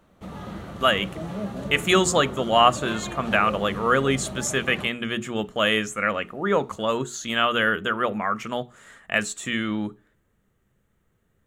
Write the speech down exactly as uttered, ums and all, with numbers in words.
like, it feels like the losses come down to, like, really specific individual plays that are, like, real close, you know, they're, they're real marginal as to